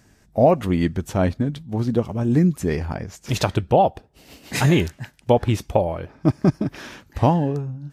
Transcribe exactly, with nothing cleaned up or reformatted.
Audrey bezeichnet, wo sie doch aber Lindsay heißt. Ich dachte Bob. Ah nee, Bob hieß Paul. Paul.